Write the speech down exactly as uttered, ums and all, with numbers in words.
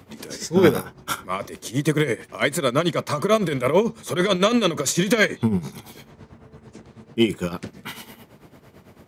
そうだ。待て、聞いてくれ。あいつら何か企んでんだろ。それが何なのか知りたい。うん、いいか。